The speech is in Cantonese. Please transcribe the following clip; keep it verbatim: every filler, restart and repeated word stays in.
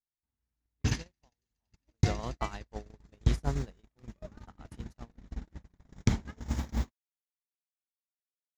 去咗大埔美新里公園打韆鞦